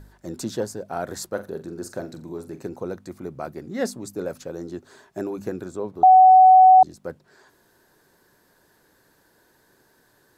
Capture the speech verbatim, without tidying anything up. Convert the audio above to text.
And teachers are respected in this country because they can collectively bargain. Yes, we still have challenges, and we can resolve those challenges, but